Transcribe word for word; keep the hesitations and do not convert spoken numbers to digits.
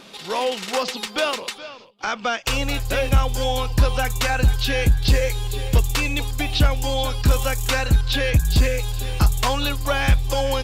Rolls Royce are better. I buy anything I want cause I got a check, check. Fuck any bitch I want cause I got a check, check. I only ride for